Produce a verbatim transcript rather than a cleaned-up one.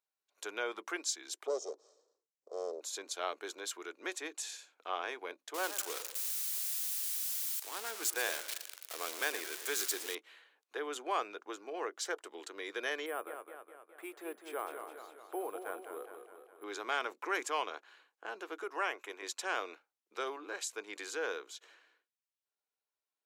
to know the prince's pleasure. And since our business would admit it, I went to Antwerp. While I was there, among many that visited me, there was one that was more acceptable to me than any other, Peter Giles, born at Antwerp, who is a man of great honour and of a good rank in his town, though less than he deserves.